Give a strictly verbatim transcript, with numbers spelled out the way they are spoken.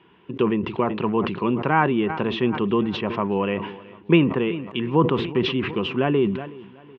centoventiquattro voti contrari e trecentododici a favore, mentre il voto specifico sulla legge